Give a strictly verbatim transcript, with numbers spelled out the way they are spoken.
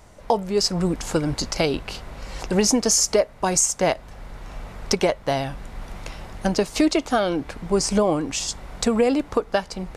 obvious route for them to take. There isn't a step-by-step to get there. And the Future Talent was launched to really put that in